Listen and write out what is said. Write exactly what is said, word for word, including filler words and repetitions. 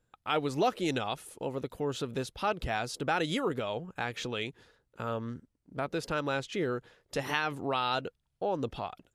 I was lucky enough over the course of this podcast, about a year ago, actually, um, about this time last year, to have Rod on the pod.